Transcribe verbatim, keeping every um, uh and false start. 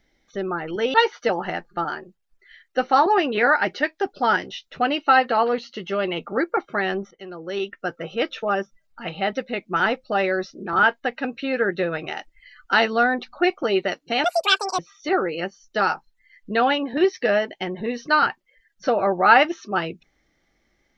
In my league, I still had fun. The following year, I took the plunge, twenty-five dollars to join a group of friends in the league, but the hitch was I had to pick my players, not the computer doing it. I learned quickly that fantasy drafting is serious stuff, knowing who's good and who's not. So arrives my